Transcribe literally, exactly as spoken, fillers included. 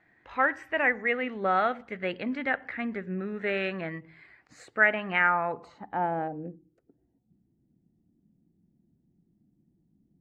parts that I really loved, they ended up kind of moving and spreading out. Um,